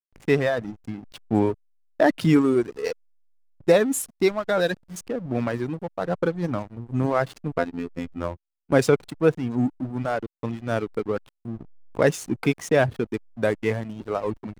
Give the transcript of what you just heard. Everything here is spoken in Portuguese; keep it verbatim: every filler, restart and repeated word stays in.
ser realista. Tipo, é aquilo. Deve ter uma galera que diz que é bom, mas eu não vou pagar pra ver, não. Não, não acho que não vale meu tempo, não. Mas só que, tipo assim, o, o Naruto, falando de Naruto agora, tipo, quais, o que, que você achou de, da Guerra Ninja lá, a última